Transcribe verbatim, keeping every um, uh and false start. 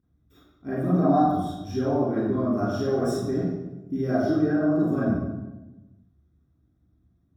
A Evandra Matos, geóloga e dona da GeoSP, e a Juliana Mantovani.